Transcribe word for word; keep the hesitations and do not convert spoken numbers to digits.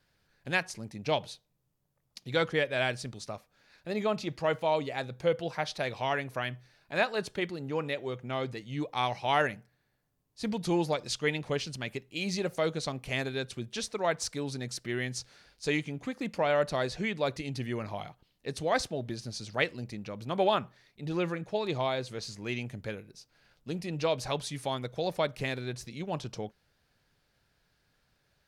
And that's LinkedIn Jobs. You go create that ad, simple stuff. And then you go into your profile, you add the purple hashtag hiring frame, and that lets people in your network know that you are hiring. Simple tools like the screening questions make it easier to focus on candidates with just the right skills and experience so you can quickly prioritize who you'd like to interview and hire. It's why small businesses rate LinkedIn Jobs number one in delivering quality hires versus leading competitors. LinkedIn Jobs helps you find the qualified candidates that you want to talk to.